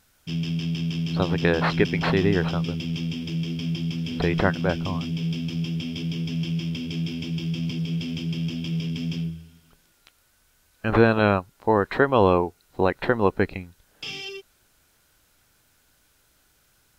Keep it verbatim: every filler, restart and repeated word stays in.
Sounds like a skipping C D or something. Until you turn it back on. And then uh, for tremolo, for like tremolo picking,